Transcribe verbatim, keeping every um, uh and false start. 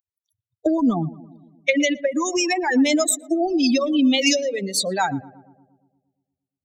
Uno, en el Perú viven al menos un millón y medio de venezolanos.